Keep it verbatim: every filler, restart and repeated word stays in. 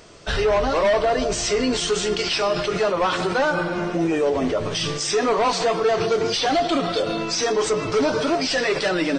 Xiyonat birodaring sening so'zingga ishonib turgan vaqtida unga yolg'on gapirish. Seni rost gapiryapti deb ishonib turibdi. Sen bo'lsa bilib turib ishonayotganligini